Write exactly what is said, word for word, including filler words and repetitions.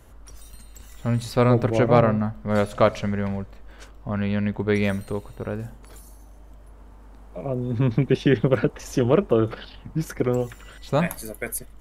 Samo će stvarno trče barona, evo ja skačem rivo multi. Oni, oni gube game toliko to radi. A ti, brate, si mrtav, iskreno. Šta? Ne, ti za peci.